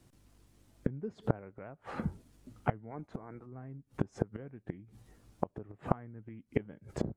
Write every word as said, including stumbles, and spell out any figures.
In this paragraph, I want to underline the severity of the refinery event.